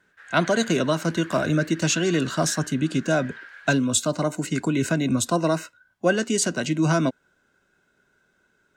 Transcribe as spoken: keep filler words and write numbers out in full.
عن طريق إضافة قائمة تشغيل الخاصة بكتاب المستطرف في كل فن مستظرف، والتي ستجدها